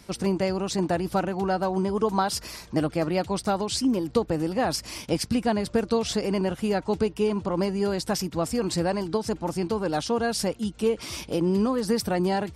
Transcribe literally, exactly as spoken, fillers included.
treinta euros en tarifa regulada, un euro más de lo que habría costado sin el tope del gas. Explican expertos en energía COPE que en promedio esta situación se da en el doce por ciento de las horas y que eh, no es de extrañar